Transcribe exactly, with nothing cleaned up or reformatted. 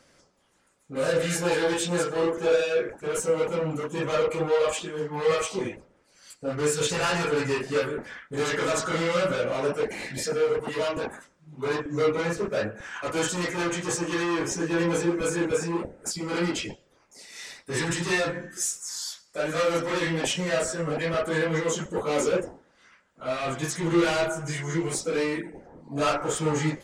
mnohem víc než ve většině sborů, které, které jsem na ten do ty dva roky mohl navštívit. Mohl navštívit. Tam byly strašně rádi tolik dětí, a bych řekl tam skoro nikdo nebyl, ale tak, když se to podívám, tak byl, byl plný stupeň. A to ještě některé určitě seděli, seděli mezi, mezi, mezi svými rodiči. Takže určitě tady tohle sbor je výjimečný, já jsem hrdý na to, že můžu odsud pocházet. A vždycky budu rád, když můžu tady nějak posloužit